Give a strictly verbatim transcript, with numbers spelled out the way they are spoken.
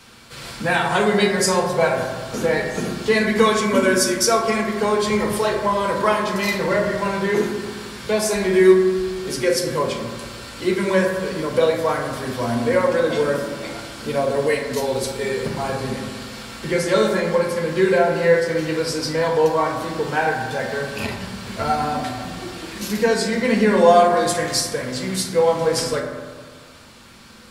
Now, how do we make ourselves better? Okay, canopy coaching, whether it's the Excel canopy coaching or Flight One or Brian Germain or whatever you want to do, best thing to do is get some coaching. Even with, you know, belly flying and free flying, they are really worth, you know, their weight in gold, in my opinion. Because the other thing, what it's going to do down here, it's going to give us this male bovine fecal matter detector. Um, because you're going to hear a lot of really strange things. You just go on places like